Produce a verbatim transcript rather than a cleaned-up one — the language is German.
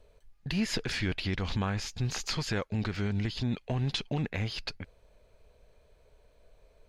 Dies führt jedoch meistens zu sehr ungewöhnlichen und unecht